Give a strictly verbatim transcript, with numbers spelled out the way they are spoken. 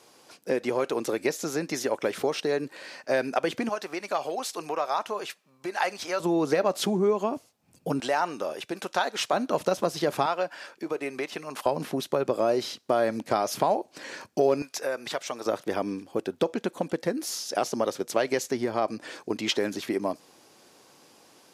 die heute unsere Gäste sind, die sich auch gleich vorstellen. Ähm, aber ich bin heute weniger Host und Moderator. Ich bin eigentlich eher so selber Zuhörer und Lernender. Ich bin total gespannt auf das, was ich erfahre über den Mädchen- und Frauenfußballbereich beim K S V. Und ähm, ich habe schon gesagt, wir haben heute doppelte Kompetenz. Das erste Mal, dass wir zwei Gäste hier haben und die stellen sich wie immer